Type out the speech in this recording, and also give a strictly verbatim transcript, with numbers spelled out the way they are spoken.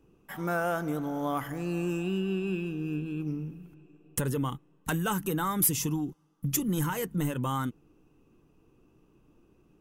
तर्जमा, अल्लाह के नाम से शुरू जो निहायत मेहरबान